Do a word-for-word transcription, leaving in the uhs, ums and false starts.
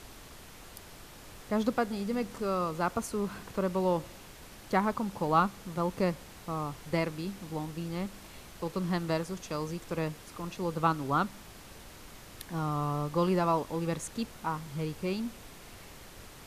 Každopádne ideme k zápasu, ktoré bolo ťahakom kola, veľké uh, derby v Londýne, Tottenham versus Chelsea, ktoré skončilo dva nula. Uh, góly dával Oliver Skip a Harry Kane.